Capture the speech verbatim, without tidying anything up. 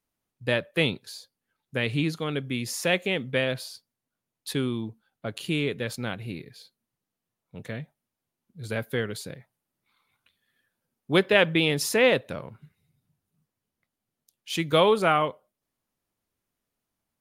that thinks that he's going to be second best to a kid that's not his. Okay? Is that fair to say? With that being said, though, she goes out